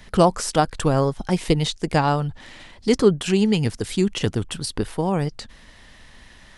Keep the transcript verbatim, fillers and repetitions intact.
Clock struck twelve. I finished the gown, little dreaming of the future that was before it.